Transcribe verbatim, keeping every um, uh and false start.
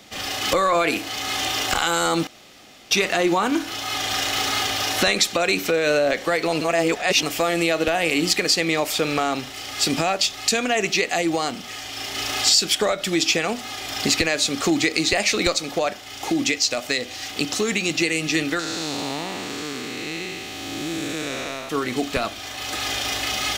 Alrighty, um, Jet A one, thanks buddy for a great long night out here. Ash on the phone the other day, he's going to send me off some um, some parts. Terminator Jet A one, subscribe to his channel. He's going to have some cool jet, he's actually got some quite cool jet stuff there, including a jet engine, very already hooked up.